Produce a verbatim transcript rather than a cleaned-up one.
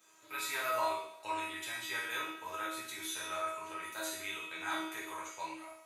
Però si hi ha dol o negligència greu, podrà exigir-se la responsabilitat civil o penal que corresponga.